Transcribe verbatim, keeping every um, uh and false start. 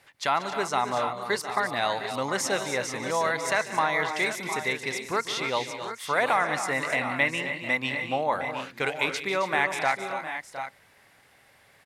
John Leguizamo, Chris Parnell, Melissa Villasenor, Seth Meyers, Jason Sudeikis, Brooke Shields, Fred Armisen, and many, many more. Go to H B O Max dot com.